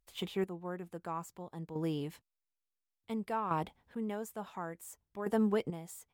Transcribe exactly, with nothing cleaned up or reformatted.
should hear the word of the gospel and believe. And God, who knows the hearts, bore them witness,